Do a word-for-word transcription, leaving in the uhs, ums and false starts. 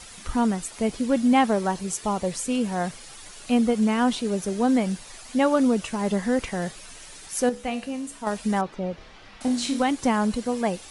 promised that he would never let his father see her, and that now she was a woman, no one would try to hurt her. So Thakin's heart melted, and she went down to the lake